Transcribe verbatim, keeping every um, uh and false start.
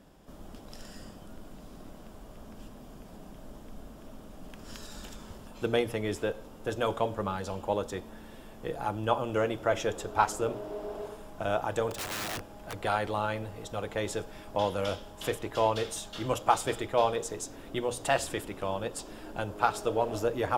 The main thing is that there's no compromise on quality. I'm not under any pressure to pass them. Uh, I don't have a guideline. It's not a case of, oh, there are fifty cornets, you must pass fifty cornets. It's, you must test fifty cornets and pass the ones that you're happy